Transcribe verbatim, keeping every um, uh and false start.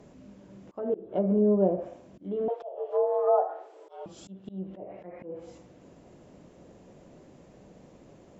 College Avenue West, limited no road and city backpackers.